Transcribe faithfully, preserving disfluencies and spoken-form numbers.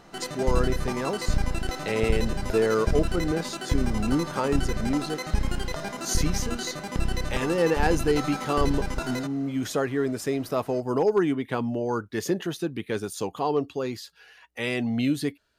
explore anything else, and their openness to new kinds of music ceases. And then as they become, you start hearing the same stuff over and over, you become more disinterested because it's so commonplace, and music